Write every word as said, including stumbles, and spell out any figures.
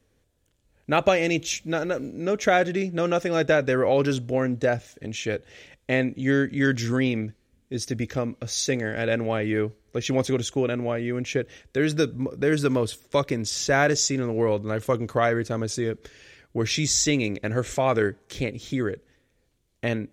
Not by any, not, no, no tragedy, no nothing like that. They were all just born deaf and shit. And your your dream is to become a singer at N Y U. Like she wants to go to school at N Y U and shit. There's the there's the most fucking saddest scene in the world, and I fucking cry every time I see it, where she's singing and her father can't hear it. And